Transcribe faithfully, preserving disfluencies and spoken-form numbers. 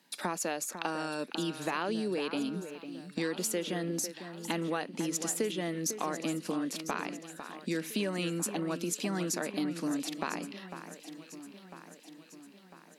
process of evaluating your decisions and what these decisions are influenced by, your feelings and what these feelings are influenced by.